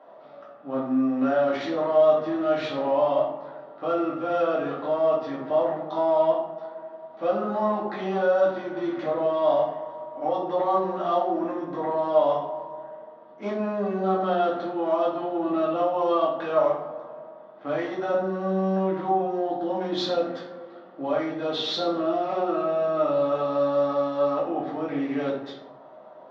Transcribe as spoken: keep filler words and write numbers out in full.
والناشرات نشرا فالفارقات فرقا فالملقيات ذكرا عذرا أو نذرا إنما توعدون لواقع فإذا النجوم طمست وإذا السماء فرجت